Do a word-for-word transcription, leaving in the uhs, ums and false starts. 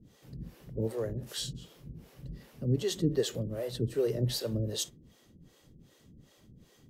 over x. And we just did this one, right? So it's really x to the minus